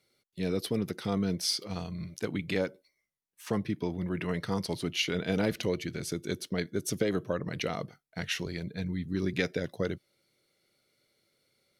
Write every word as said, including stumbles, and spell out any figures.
Yeah, that's one of the comments um, that we get from people when we're doing consults, which, and, and I've told you this, it, it's my, it's a favorite part of my job, actually. And, and we really get that quite a